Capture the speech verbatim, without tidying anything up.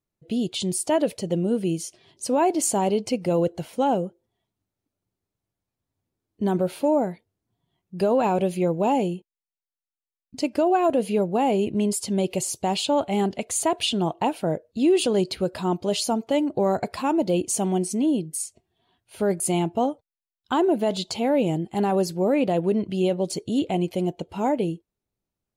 beach instead of to the movies, so I decided to go with the flow. Number four. Go out of your way. To go out of your way means to make a special and exceptional effort, usually to accomplish something or accommodate someone's needs. For example, I'm a vegetarian and I was worried I wouldn't be able to eat anything at the party.